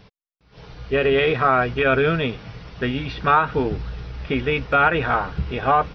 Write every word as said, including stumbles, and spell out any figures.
Yerieha Yeruni, the Yismahu, Kilid Bariha, Ihab